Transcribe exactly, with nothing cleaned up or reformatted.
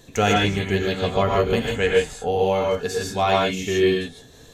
driving your brain like a barbell bench press, or this is why you should